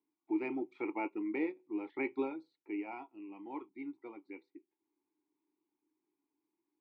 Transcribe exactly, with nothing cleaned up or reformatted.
Podem observar també les regles que hi ha en la mort dins de l'exèrcit.